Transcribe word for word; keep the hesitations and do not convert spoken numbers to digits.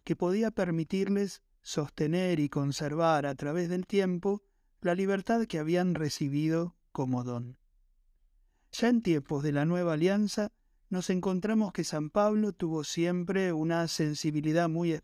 que podía permitirles sostener y conservar a través del tiempo la libertad que habían recibido como don. Ya en tiempos de la Nueva Alianza nos encontramos que San Pablo tuvo siempre una sensibilidad muy